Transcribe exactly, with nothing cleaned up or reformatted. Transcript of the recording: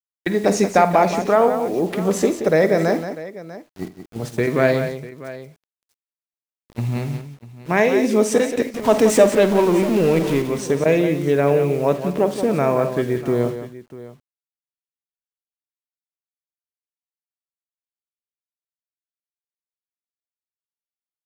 Ele tá se tá abaixo para o, o que você entrega, né? Você vai... Uhum. Mas você tem potencial para evoluir muito e você vai virar um ótimo profissional, acredito eu.